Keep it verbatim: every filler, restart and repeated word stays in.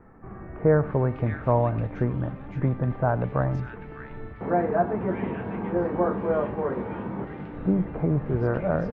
carefully controlling the treatment deep inside the brain. Right, I think it's really worked well for you. These cases are, are